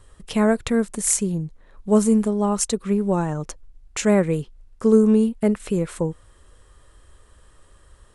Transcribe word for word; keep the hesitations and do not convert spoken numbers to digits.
The character of the scene was in the last degree wild, dreary, gloomy, and fearful.